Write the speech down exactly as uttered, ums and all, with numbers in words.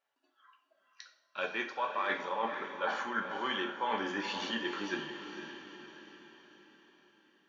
À Détroit par exemple, la foule brûle et pend des effigies des prisonniers.